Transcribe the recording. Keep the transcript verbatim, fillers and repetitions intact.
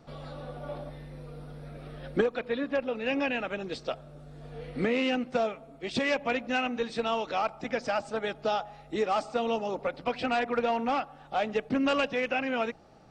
మీ యొక్క తెలివితేటలకు నిజంగా నేను అభినందిస్తా. మీ అంత విషయ పరిజ్ఞానం తెలిసిన ఒక ఆర్థిక శాస్త్రవేత్త ఈ రాష్ట్రంలో ఒక ప్రతిపక్ష నాయకుడిగా ఉన్నా ఆయన చెప్పిందల్లా చేయడానికి మేము